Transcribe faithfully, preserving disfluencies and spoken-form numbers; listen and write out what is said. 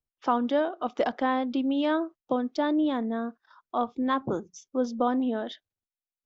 founder of the Accademia Pontaniana of Naples, was born here.